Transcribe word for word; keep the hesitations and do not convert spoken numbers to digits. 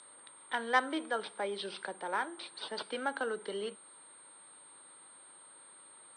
En l'àmbit dels Països Catalans s'estima que l'utilitzen